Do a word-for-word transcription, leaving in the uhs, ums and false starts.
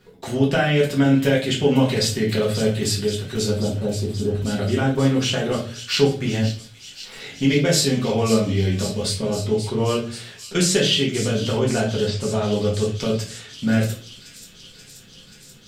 kvótáért mentek, és pont ma kezdték el a felkészülést a közvetlen felkészülők már a világbajnokságra, sok pihen. Mi még beszélünk a hollandiai tapasztalatokról. Összességében te hogy látod ezt a válogatottat, mert